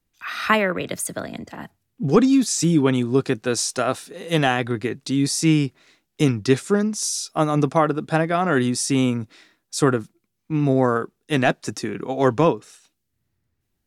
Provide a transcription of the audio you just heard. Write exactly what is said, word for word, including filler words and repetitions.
a higher rate of civilian death. What do you see when you look at this stuff in aggregate? Do you see indifference on, on the part of the Pentagon, or are you seeing sort of more ineptitude, or both?